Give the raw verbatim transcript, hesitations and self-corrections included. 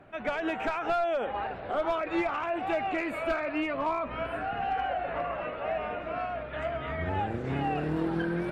Geile Karre! Hör mal, die alte Kiste, die rockt!